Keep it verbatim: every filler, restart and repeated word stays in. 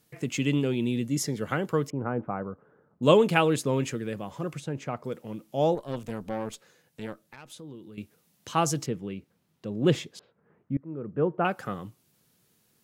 that you didn't know you needed. These things are high in protein, high in fiber, low in calories, low in sugar. They have one hundred percent chocolate on all of their bars. They are absolutely, positively delicious. You can go to built dot com